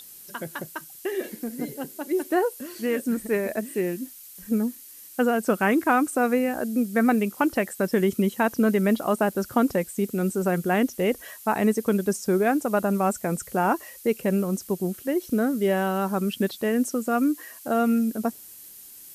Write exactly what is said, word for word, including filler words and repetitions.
Wie, wie ist das? Nee, das müsst ihr erzählen. Ne? Also als du reinkamst, da wir, wenn man den Kontext natürlich nicht hat, ne, den Mensch außerhalb des Kontexts sieht und es ist ein Blind Date, war eine Sekunde des Zögerns, aber dann war es ganz klar, wir kennen uns beruflich, ne, wir haben Schnittstellen zusammen. Ähm, was